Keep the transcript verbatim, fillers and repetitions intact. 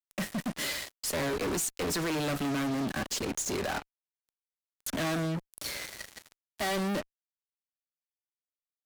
So it was it was a really lovely moment actually to do that. Um, and